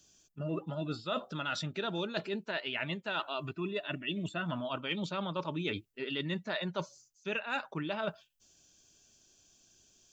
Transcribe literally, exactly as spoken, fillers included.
ما هو ما هو بالظبط، ما انا عشان كده بقول لك انت يعني انت آه، بتقول لي أربعين مساهمه، ما هو أربعين مساهمه ده طبيعي، لان انت انت في فرقه كلها.